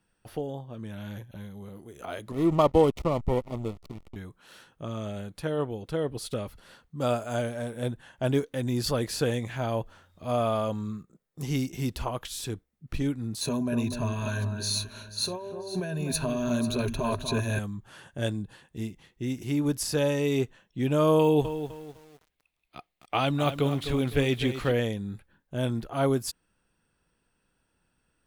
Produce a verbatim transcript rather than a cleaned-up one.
Awful. I mean, I I, I agree with my boy Trump on the issue. Uh, terrible, terrible stuff. Uh, I, and I knew, and he's like saying how um he he talked to Putin so many times, so many times I've talked to him, and he he he would say, you know, I'm not going to invade Ukraine, and I would.